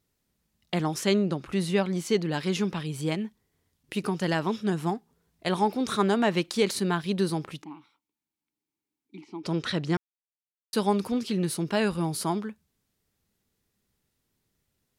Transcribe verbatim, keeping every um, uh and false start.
Elle enseigne dans plusieurs lycées de la région parisienne, puis quand elle a vingt-neuf ans, elle rencontre un homme avec qui elle se marie deux ans plus tard. Ils s'entendent très bien, se rendent compte qu'ils ne sont pas heureux ensemble.